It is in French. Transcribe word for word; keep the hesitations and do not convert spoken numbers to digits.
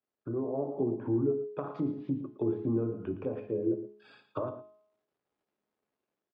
Laurent O'Toole participe au synode de Cashel, un